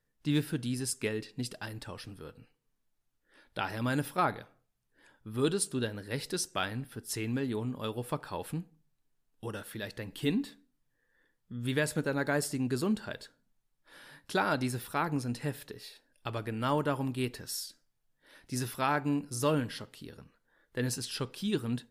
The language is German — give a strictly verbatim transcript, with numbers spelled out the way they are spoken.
die wir für dieses Geld nicht eintauschen würden. Daher meine Frage: Würdest du dein rechtes Bein für zehn Millionen Euro verkaufen? Oder vielleicht dein Kind? Wie wär's mit deiner geistigen Gesundheit? Klar, diese Fragen sind heftig, aber genau darum geht es. Diese Fragen sollen schockieren, denn es ist schockierend,